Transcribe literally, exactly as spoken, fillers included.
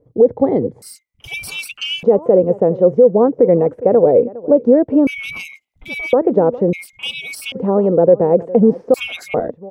with Quince. Jet-setting essentials you'll want for your next getaway, like European luggage options, Italian leather bags, and so more.